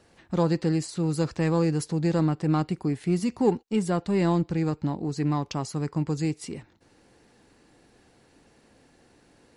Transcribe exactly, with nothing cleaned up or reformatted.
Roditelji su zahtevali da studira matematiku i fiziku i zato je on privatno uzimao časove kompozicije.